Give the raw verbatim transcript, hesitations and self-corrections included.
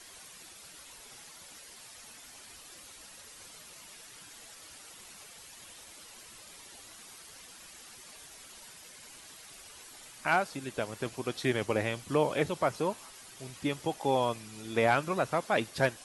Ah, sí, literalmente puro chisme. Por ejemplo, eso pasó un tiempo con Leandro La Zapa y Chan